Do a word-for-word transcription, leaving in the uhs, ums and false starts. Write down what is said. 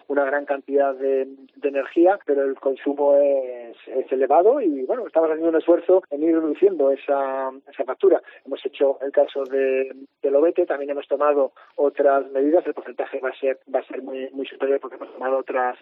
una gran cantidad de, de energía, pero el consumo es, es elevado y bueno, estamos haciendo un esfuerzo en ir reduciendo esa, esa factura. Hemos hecho el caso de, de Lobete, también hemos tomado otras medidas, el porcentaje va a ser va a ser muy muy superior porque hemos tomado otras